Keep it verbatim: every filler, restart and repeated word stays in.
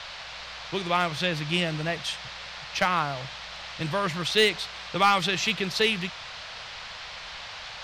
Look, the Bible says again, the next child. In verse number six, the Bible says she conceived